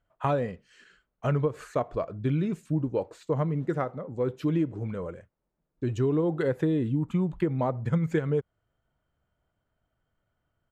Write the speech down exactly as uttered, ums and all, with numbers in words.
हाँ अनुभव सापला, दिल्ली फूड वॉक्स, तो हम इनके साथ ना वर्चुअली घूमने वाले हैं। तो जो लोग ऐसे यूट्यूब के माध्यम से हमें